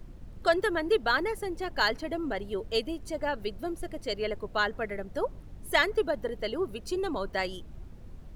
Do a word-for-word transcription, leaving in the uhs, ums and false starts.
కొంతమంది బాణాసంచా కాల్చడం మరియు యథేచ్ఛగా విధ్వంసక చర్యలకు పాల్పడడంతో శాంతిభద్రతలు విచ్ఛిన్నమవుతాయి.